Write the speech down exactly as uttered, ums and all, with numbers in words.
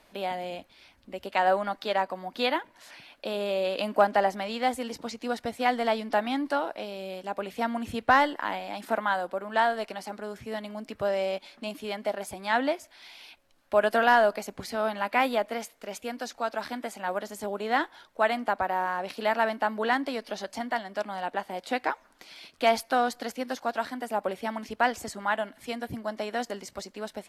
de, de que cada uno quiera como quiera. Eh, en cuanto a las medidas y el dispositivo especial del Ayuntamiento, eh, la Policía Municipal ha, ha informado, por un lado, de que no se han producido ningún tipo de, de incidentes reseñables. Por otro lado, que se puso en la calle a trescientos cuatro agentes en labores de seguridad, cuarenta para vigilar la venta ambulante y otros ochenta en el entorno de la Plaza de Chueca. Que a estos trescientos cuatro agentes de la Policía Municipal se sumaron ciento cincuenta y dos del dispositivo especial